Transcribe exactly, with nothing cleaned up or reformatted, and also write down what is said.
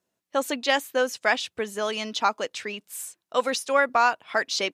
He'll suggest those fresh Brazilian chocolate treats over store-bought, heart-shaped